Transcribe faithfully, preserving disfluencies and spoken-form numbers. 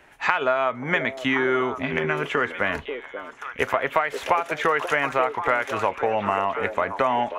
Hala, Mimikyu, and another choice band. If I, if I spot the choice band's Aqua Patches, I'll pull them out. If I don't,